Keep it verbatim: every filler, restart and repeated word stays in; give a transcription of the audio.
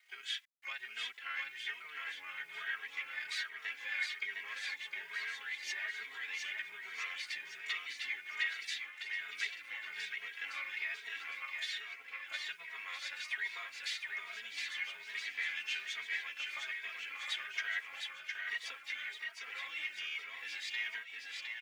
But in no time, no time, where everything is, everything fast, your muscles will remember exactly where they need to move the mouse to, to get to your commands, to make it form of input in AutoCAD and a mouse. A typical mouse has three buttons, though many users will take advantage of something like a five-button mouse or a track mouse. It's up to you, but all you need is a standard, is a standard.